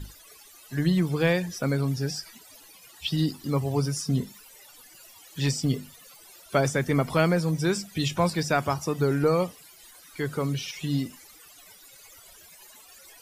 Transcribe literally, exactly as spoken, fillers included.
Lui ouvrait sa maison de disques, puis il m'a proposé de signer. J'ai signé. Enfin, ça a été ma première maison de disques, puis je pense que c'est à partir de là que comme je suis...